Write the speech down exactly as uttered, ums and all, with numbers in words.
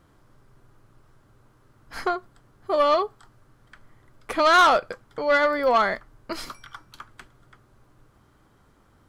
Hello? Come out! Wherever you are.